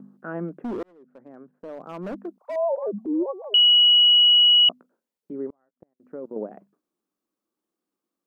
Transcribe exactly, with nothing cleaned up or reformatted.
I'm too early for him, so I'll make a call. He remarked and drove away.